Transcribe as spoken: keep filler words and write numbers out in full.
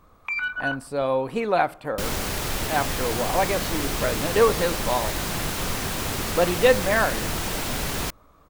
And so he left her after a while. I guess she was pregnant. It was his fault. But he did marry her.